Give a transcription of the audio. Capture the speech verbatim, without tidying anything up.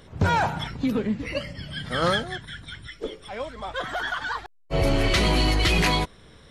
有人。哎呦我的妈！